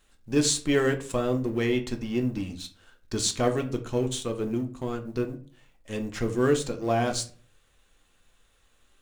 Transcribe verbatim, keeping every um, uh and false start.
This spirit found the way to the Indies, discovered the coasts of a new continent, and traversed at last